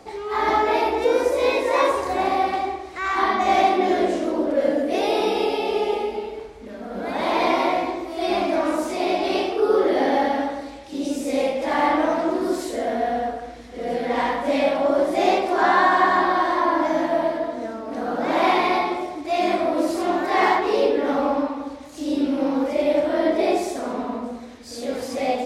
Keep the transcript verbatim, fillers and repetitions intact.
avec tous ses astraits, à peine le jour levé. Noël fait danser les couleurs qui s'étalent en douceur de la terre aux étoiles. Noël déroule son tapis blanc qui monte et redescend sur cette